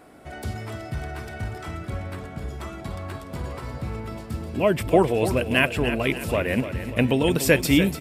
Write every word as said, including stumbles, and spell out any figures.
Large portholes let natural light flood in, and below the settee,